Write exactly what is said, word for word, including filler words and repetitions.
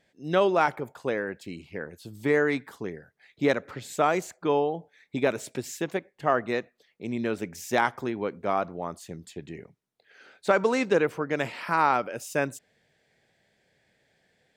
No lack of clarity here. It's very clear. He had a precise goal. He got a specific target, and he knows exactly what God wants him to do. So I believe that if we're going to have a sense